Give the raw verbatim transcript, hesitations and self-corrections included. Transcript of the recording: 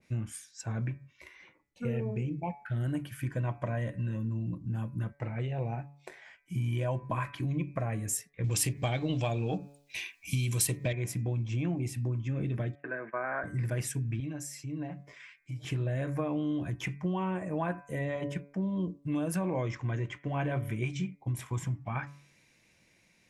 sabe? Que é bem Hum. bacana, que fica na praia, no, no- na, na praia lá, e é o Parque Unipraias. É, você paga um valor e você pega esse bondinho, e esse bondinho ele vai te levar, ele vai subindo assim, né? E te leva um, é tipo uma, é uma, é tipo um, não é zoológico, mas é tipo uma área verde, como se fosse um parque